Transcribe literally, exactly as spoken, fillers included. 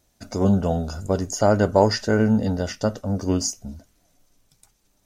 Gründung war die Zahl der Baustellen in der Stadt am größten.